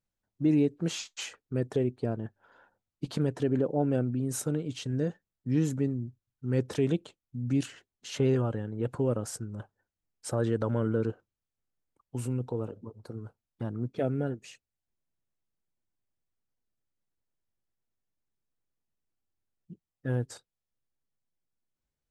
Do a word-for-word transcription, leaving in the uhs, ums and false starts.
bir yetmiş metrelik yani iki metre bile olmayan bir insanın içinde yüz bin metrelik bir şey var yani yapı var aslında. Sadece damarları uzunluk olarak baktığında. Yani mükemmelmiş. Evet.